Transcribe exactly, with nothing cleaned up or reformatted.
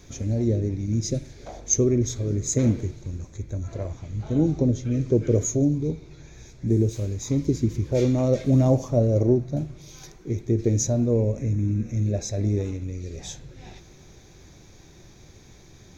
funcionaria del IDISA sobre los adolescentes con los que estamos trabajando. Tener un conocimiento profundo de los adolescentes y fijar una, una hoja de ruta este, pensando en, en la salida y en el ingreso.